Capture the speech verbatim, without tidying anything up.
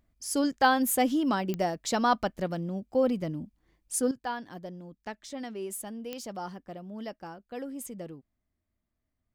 ಸುಲ್ತಾನ್ ಸಹಿ ಮಾಡಿದ ಕ್ಷಮಾಪತ್ರವನ್ನು ಕೋರಿದನು, ಸುಲ್ತಾನ್ ಅದನ್ನು ತಕ್ಷಣವೇ ಸಂದೇಶವಾಹಕರ ಮೂಲಕ ಕಳುಹಿಸಿದರು.